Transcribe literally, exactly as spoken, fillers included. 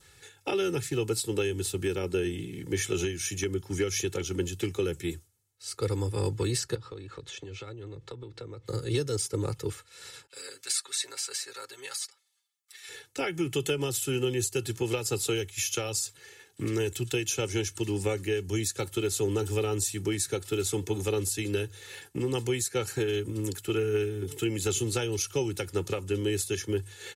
Ale na chwilę obecną dajemy sobie radę i myślę, że już idziemy ku wiośnie, także będzie tylko lepiej. Skoro mowa o boiskach, o ich odśnieżaniu, no to był temat, no, jeden z tematów dyskusji na sesji Rady Miasta. Tak, był to temat, który no niestety powraca co jakiś czas. Tutaj trzeba wziąć pod uwagę boiska, które są na gwarancji, boiska, które są pogwarancyjne. No na boiskach, które, którymi zarządzają szkoły tak naprawdę my jesteśmy